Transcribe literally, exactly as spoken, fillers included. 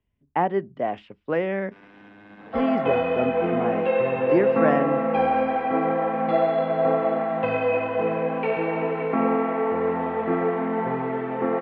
added dash of flair. Please welcome my dear friend,